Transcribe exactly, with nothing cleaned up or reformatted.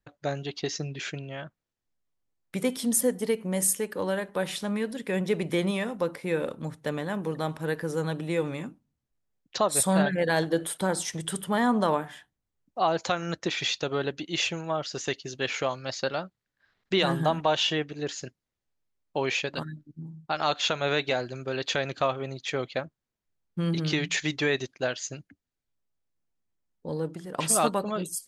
Bence kesin düşün ya. Bir de kimse direkt meslek olarak başlamıyordur ki, önce bir deniyor, bakıyor muhtemelen buradan para kazanabiliyor muyum? Tabii Sonra yani herhalde tutar, çünkü tutmayan da var. alternatif işte böyle bir işin varsa sekiz beş şu an mesela bir Hı hı. yandan başlayabilirsin o işe de. Aynen. Hani akşam eve geldim böyle çayını kahveni içiyorken Hı iki hı. üç video editlersin. Olabilir. Şimdi Aslında bak aklıma mes-